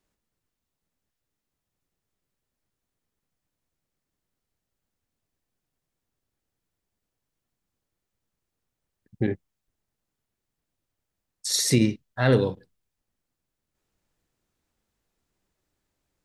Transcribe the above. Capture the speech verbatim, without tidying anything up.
Mm. Sí, algo.